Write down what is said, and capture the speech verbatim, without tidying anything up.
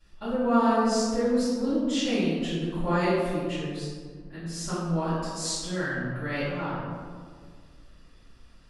Otherwise, there was little change in the quiet features and somewhat stern gray eye.